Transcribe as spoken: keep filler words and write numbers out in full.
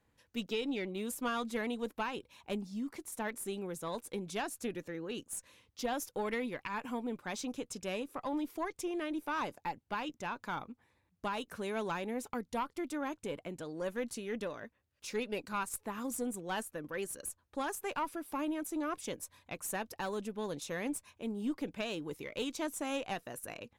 Begin your new smile journey with Byte, and you could start seeing results in just two to three weeks. Just order your at-home impression kit today for only fourteen ninety-five at byte dot com. Byte clear aligners are doctor-directed and delivered to your door. Treatment costs thousands less than braces. Plus, they offer financing options, accept eligible insurance, and you can pay with your H S A F S A.